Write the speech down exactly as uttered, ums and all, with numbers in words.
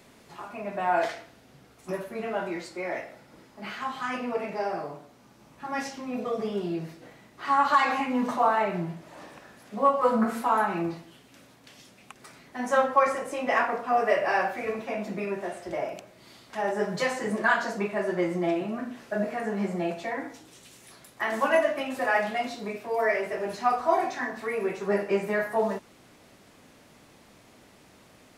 talking about the freedom of your spirit. And how high do you want to go? How much can you believe? How high can you climb? What will you find? And so, of course, it seemed apropos that uh, Freedom came to be with us today. Because of just his, not just because of his name, but because of his nature. And one of the things that I've mentioned before is that when Telkota turned three, which is their full